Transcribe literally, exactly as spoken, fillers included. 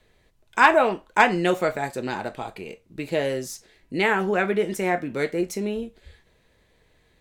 I don't, I know for a fact I'm not out of pocket, because now whoever didn't say happy birthday to me,